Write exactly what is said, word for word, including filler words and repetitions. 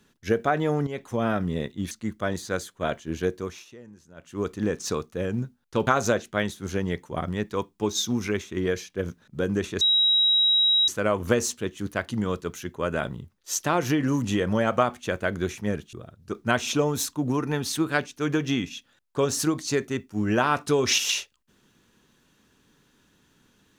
że panią nie kłamie i wszystkich państwa słuchaczy, że to sien znaczyło tyle co ten, to kazać państwu, że nie kłamie, to posłużę się jeszcze, będę się starał wesprzeć się takimi oto przykładami. Starzy ludzie, moja babcia tak do śmierci była. Do, na Śląsku Górnym słychać to do dziś. Konstrukcje typu latoś,